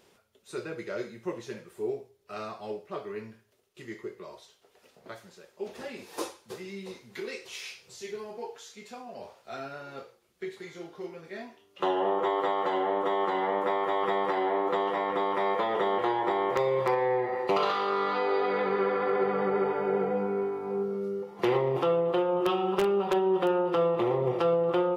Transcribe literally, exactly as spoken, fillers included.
So there we go, you've probably seen it before. Uh, I'll plug her in, give you a quick blast. Back in a sec. Okay, the Glitch cigar box guitar. Uh, Bigsby's all cool in the gang.